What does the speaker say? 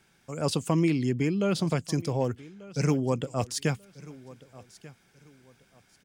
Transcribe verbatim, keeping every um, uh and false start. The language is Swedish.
Alltså familjebildare som faktiskt inte har råd att skaffa